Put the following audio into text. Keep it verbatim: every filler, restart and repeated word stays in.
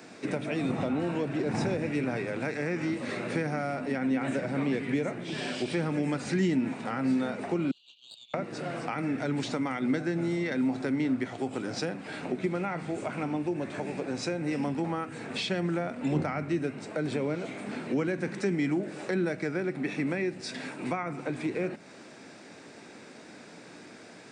بتفعيل القانون وبإرساء هذه الهيئة. الهيئة هذه فيها يعني عندها أهمية كبيرة وفيها ممثلين عن كل عن المجتمع المدني المهتمين بحقوق الإنسان. وكما نعرفوا احنا منظومة حقوق الإنسان هي منظومة شاملة متعددة الجوانب ولا تكتمل إلا كذلك بحماية بعض الفئات